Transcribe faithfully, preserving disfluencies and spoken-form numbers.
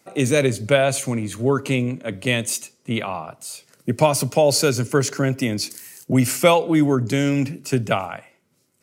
is at his best when he's working against the odds. The Apostle Paul says in First Corinthians, we felt we were doomed to die.